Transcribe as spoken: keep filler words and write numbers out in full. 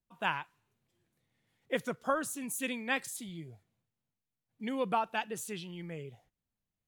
that if the person sitting next to you knew about that decision you made?